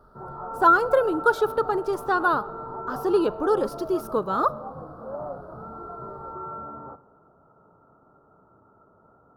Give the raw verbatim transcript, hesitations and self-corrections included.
సాయంత్రం ఇంకో షిఫ్ట్ పని చేస్తావా? అసలు ఎప్పుడూ రెస్ట్ తీసుకోవా?